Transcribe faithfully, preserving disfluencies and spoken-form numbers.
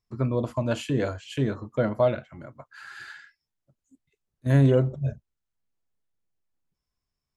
更多的放在事业、事业和个人发展上面吧。因为有